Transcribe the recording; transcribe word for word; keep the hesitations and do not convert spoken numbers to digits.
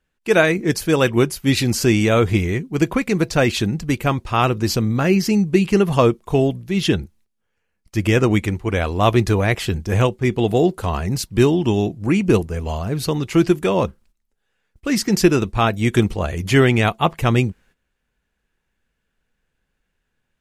G'day, it's Phil Edwards, Vision C E O here, with a quick invitation to become part of this amazing beacon of hope called Vision. Together we can put our love into action to help people of all kinds build or rebuild their lives on the truth of God. Please consider the part you can play during our upcoming